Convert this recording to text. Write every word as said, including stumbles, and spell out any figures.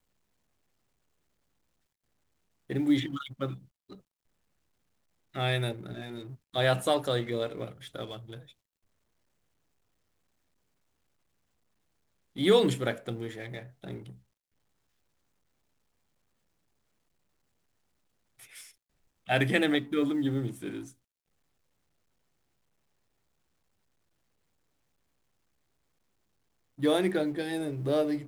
Benim bu işi bırakmadım. Aynen, aynen. Hayatsal kaygılar varmış daha Bangladeş. İyi olmuş bıraktım bu işi aga, sanki. Erken emekli oldum gibi mi hissediyorsun? Yani kanka aynen. Daha da